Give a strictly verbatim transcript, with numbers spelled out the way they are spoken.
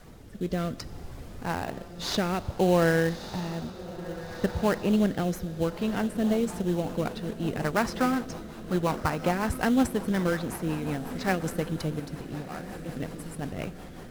We don't uh, shop or uh, support anyone else working on Sundays, so we won't go out to eat at a restaurant. We won't buy gas unless it's an emergency. You know, if your child is sick, you take them to the E R, even if it's a Sunday.